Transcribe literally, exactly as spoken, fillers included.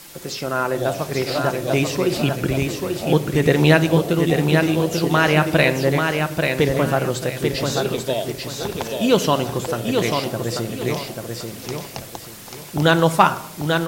professionale, della sua crescita, dei suoi libri, dei suoi o determinati contenuti, determinati consumare e apprendere, per poi fare lo step, per poi fare lo step. Io sono in costante io crescita, sono in costante crescita, per esempio. Un anno fa, un anno